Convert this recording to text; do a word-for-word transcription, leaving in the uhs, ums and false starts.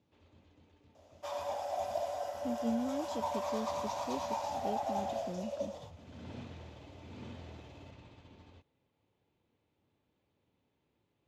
Один мальчик хотел спуститься к своим ребенком.